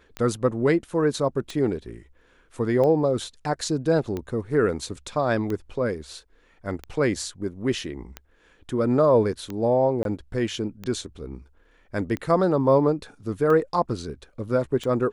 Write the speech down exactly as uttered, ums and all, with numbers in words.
does but wait for its opportunity, for the almost accidental coherence of time with place, and place with wishing, to annul its long and patient discipline, and become in a moment the very opposite of that which under